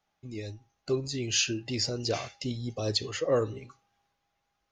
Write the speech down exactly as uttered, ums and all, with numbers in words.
年，登进士第三甲第一百九十二名。